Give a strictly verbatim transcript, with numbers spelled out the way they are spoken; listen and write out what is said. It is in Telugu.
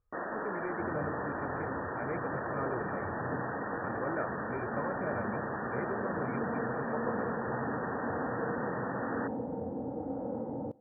నివేదికలను సూచించే అనేక లక్షణాలు ఉన్నాయి. అందువల్ల మీరు సమాచారాన్ని వేగంగా మరియు